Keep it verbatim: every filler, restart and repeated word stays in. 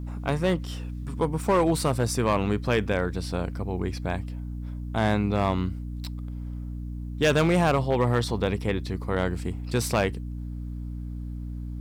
I think b- before Ulsan Festival, we played there just a couple of weeks back, and um, yeah, then we had a whole rehearsal dedicated to choreography, just like